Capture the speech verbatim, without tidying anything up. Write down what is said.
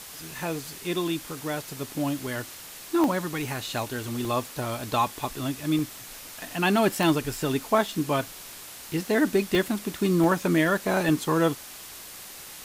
has Italy progressed to the point where, no, everybody has shelters and we love to adopt puppies? Like, I mean, and I know it sounds like a silly question, but is there a big difference between North America and sort of